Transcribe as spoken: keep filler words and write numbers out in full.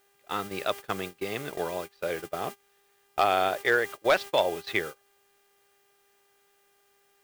on the upcoming game that we're all excited about. Uh, Eric Westfall was here